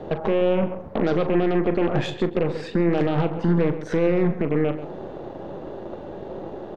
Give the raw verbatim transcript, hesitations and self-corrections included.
Také nezapomenem potom ještě prosím na nahatý věci, nebo na